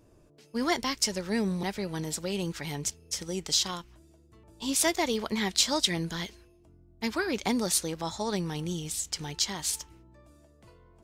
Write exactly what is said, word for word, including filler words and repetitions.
We went back to the room when everyone is waiting for him to lead the shop. He said that he wouldn't have children, but I worried endlessly while holding my knees to my chest.